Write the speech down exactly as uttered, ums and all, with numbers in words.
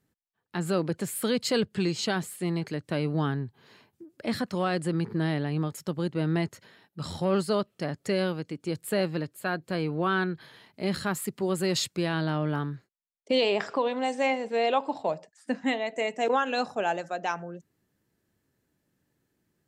אז זהו, בתסריט של פלישה סינית לטיואן, איך את רואה את זה מתנהל? האם ארצות הברית באמת בכל זאת תיאטר ותתייצב ולצד טיואן? איך הסיפור הזה ישפיע על העולם? תראי, איך קוראים לזה? זה לא כוחות. זאת אומרת, טיואן לא יכולה לבדה מול